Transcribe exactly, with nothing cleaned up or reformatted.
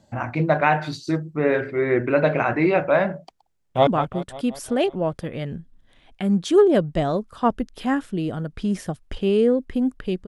اكنك قاعد في الصيف في بلادك العاديه، فاهم؟ Bottle to keep slate water in, and Julia Bell copied carefully on a piece of pale pink paper